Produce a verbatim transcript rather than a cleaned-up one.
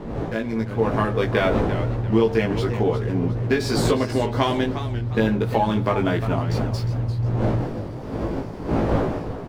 bending the cord hard like that will damage the cord. And this is so much more common than the falling butter knife nonsense.